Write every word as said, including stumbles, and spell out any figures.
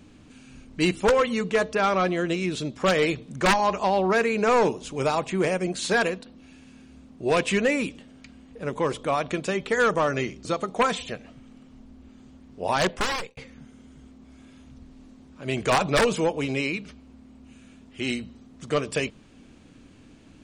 Before you get down on your knees and pray, God already knows, without you having said it, what you need. And of course, God can take care of our needs. Up a question. Why pray? I mean, God knows what we need. He's going to take